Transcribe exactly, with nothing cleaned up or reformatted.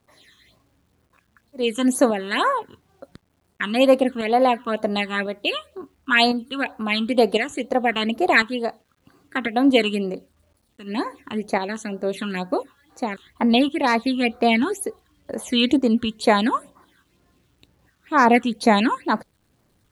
Reasons వల్ల అన్నయ్య దగ్గరికి వెళ్ళలేకపోతున్నా కాబట్టి మా ఇంటి మా ఇంటి దగ్గర చిత్రపటానికి రాఖీ కట్టడం జరిగింది. అది చాలా సంతోషం నాకు. చాలా అన్నయ్యకి రాఖీ కట్టాను, స్వీట్ తినిపించాను, హారతి ఇచ్చాను. నాకు